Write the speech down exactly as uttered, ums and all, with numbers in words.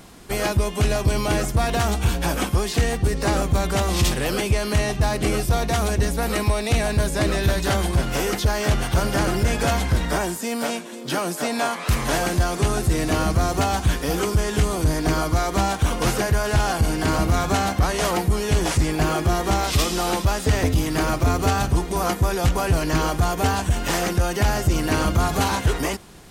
Me I go pull up with my spada. Oh shit, with a bag of Remy get me daddy soda. They spend the money and no send the ledger. Hey, try it, I'm that nigga. Can't see me, John Cena. And I go to na baba. Elu melu na baba. Ose dollar na baba. Ayo bullet na baba. Governor Bazeki na baba. Uku apolo polo na baba. And Ojazi na baba.